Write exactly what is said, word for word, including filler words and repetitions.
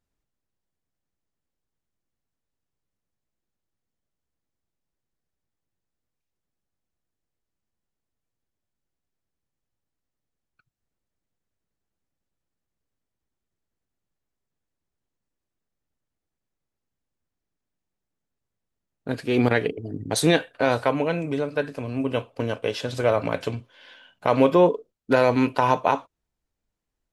Nanti kayak gimana kayak gimana? Maksudnya eh, kamu kan bilang tadi temenmu punya punya passion segala macem. Kamu tuh dalam tahap apa